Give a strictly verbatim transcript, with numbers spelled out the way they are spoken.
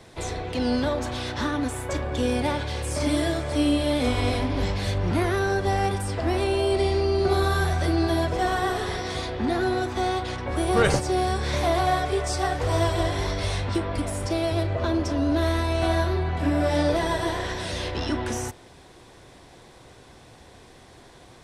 You know I'ma stick it out till the end. Now that it's raining more than ever, know that we'll Chris. still have each other. You could stand under my umbrella. You could